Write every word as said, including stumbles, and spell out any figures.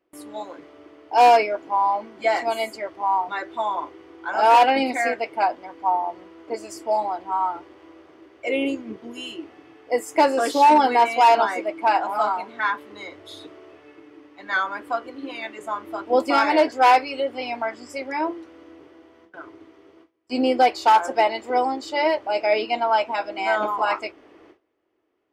Swollen. Oh, your palm? Yes. It went into your palm. My palm. I don't, oh, I don't even see the cut in your palm. Because it's swollen, huh? It didn't even bleed. It's because it's swollen, that's why I don't like see the cut, a huh? fucking half an inch. And now my fucking hand is on fucking Well, do you fire. want me to drive you to the emergency room? No. Do you need, like, shots of Benadryl and shit? Like, are you gonna, like, have an anaphylactic...